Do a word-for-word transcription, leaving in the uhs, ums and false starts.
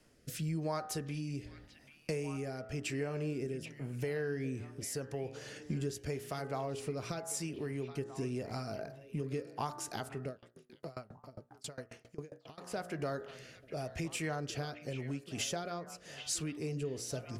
If you want to be a uh, Patreon-y, it is very simple. You just pay five dollars for the hot seat, where you'll get the uh, you'll get Ox After Dark. Uh, uh, sorry, you'll get Ox After Dark, uh, Patreon chat, and weekly shoutouts. Sweet Angel is seven